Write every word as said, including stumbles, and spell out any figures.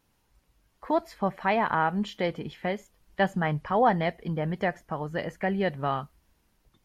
Kurz vor Feierabend stellte ich fest, dass mein Powernap in der Mittagspause eskaliert war.